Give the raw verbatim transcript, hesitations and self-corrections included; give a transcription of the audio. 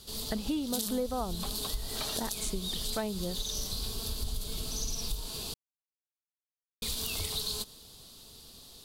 and he must live on. That seemed the strangest.